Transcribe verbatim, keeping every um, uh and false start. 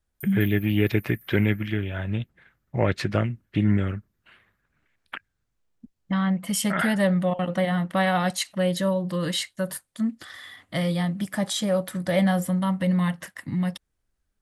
Öyle bir yere de dönebiliyor yani. O açıdan bilmiyorum. Yani teşekkür Ah, ederim bu arada, yani bayağı açıklayıcı oldu, ışıkta tuttun. Ee, yani birkaç şey oturdu en azından benim artık